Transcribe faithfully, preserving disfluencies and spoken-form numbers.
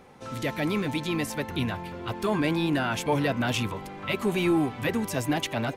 Vďaka nim vidíme svet inak a to mení náš pohľad na život. Ecoviu, vedúca značka na